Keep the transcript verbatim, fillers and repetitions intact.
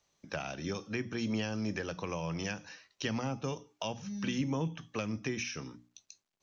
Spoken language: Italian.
dei primi anni della colonia chiamato of Plymouth Plantation.